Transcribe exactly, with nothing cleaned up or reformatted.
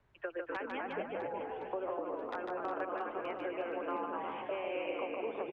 de España, por algunos reconocimientos y algunos eh, concursos